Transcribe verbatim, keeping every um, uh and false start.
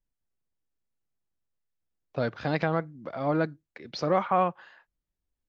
طيب خليني اكلمك اقول لك بصراحه،